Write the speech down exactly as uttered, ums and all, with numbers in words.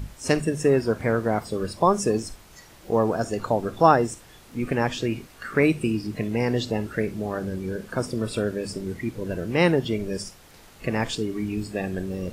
sentences or paragraphs or responses, or as they call replies, you can actually create these, you can manage them, create more, and then your customer service and your people that are managing this can actually reuse them, and they